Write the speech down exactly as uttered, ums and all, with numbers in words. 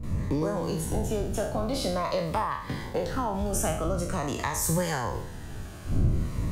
Well, it's, it's, a, it's a condition that a bar, it how moves psychologically as well.